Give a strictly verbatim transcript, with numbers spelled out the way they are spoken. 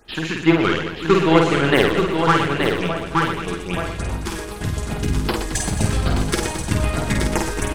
时事经纬，更多新闻内容，更多新闻内容，欢迎收听。